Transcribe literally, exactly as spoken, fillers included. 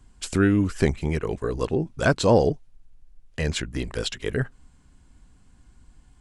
"Through thinking it over a little, that's all," answered the investigator.